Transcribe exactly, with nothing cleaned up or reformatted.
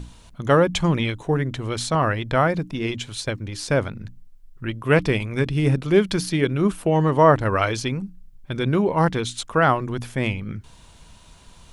Margaritone, according to Vasari, died at the age of seventy-seven, regretting that he had lived to see a new form of art arising and the new artists crowned with fame.